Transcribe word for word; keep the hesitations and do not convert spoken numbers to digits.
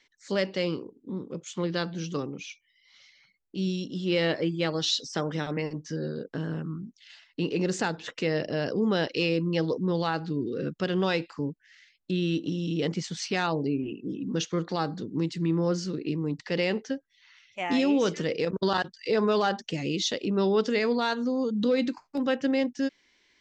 refletem a personalidade dos donos. E, e, e elas são realmente um, engraçado, porque uh, uma é o meu lado uh, paranoico e, e antissocial, e, e, mas por outro lado muito mimoso e muito carente, é e a outra é o meu lado, é o meu lado que é a Aisha, e o meu outro é o lado doido completamente